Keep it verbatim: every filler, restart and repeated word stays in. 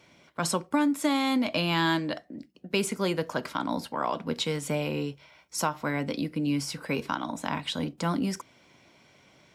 Russell Brunson and basically the ClickFunnels world, which is a software that you can use to create funnels. I actually don't use